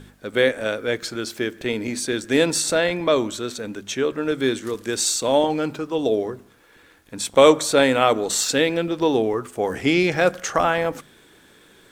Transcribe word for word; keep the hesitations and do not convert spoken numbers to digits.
of Exodus fifteen. He says, "Then sang Moses and the children of Israel this song unto the Lord, and spoke, saying, I will sing unto the Lord, for he hath triumphed